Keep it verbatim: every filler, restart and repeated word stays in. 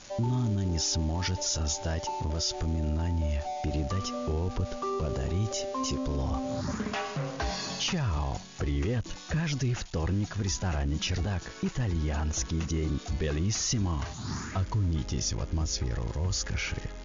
но она не сможет создать воспоминания, передать опыт, подарить тепло. Чао! Привет! Каждый вторник в ресторане «Чердак» итальянский день. Белиссимо! Окунитесь в атмосферу роскоши